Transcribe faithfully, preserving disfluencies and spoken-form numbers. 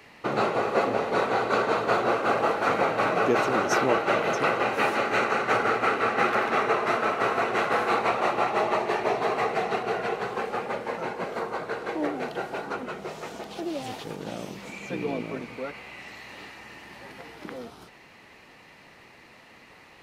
Get some of the smoke out too. It's going pretty quick.